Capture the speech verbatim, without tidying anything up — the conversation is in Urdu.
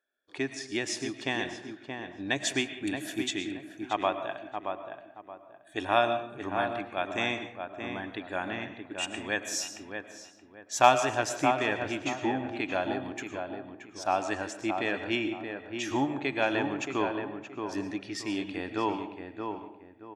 Kids, yes you can. Next week we'll feature you. How about that? How about that? How about that? فی الحال رومانٹک باتیں، رومانٹک گانے، کچھ ڈویٹس. ساز ہستی پہ ابھی جھوم کے گالے مجھ کو، ساز ہستی پہ ابھی جھوم کے گالے مجھ کو، زندگی سے یہ کہہ دو